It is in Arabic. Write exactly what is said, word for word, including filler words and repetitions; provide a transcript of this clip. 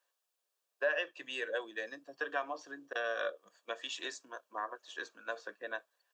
ده عيب كبير قوي، لان انت هترجع مصر انت ما فيش اسم، ما عملتش اسم لنفسك هنا،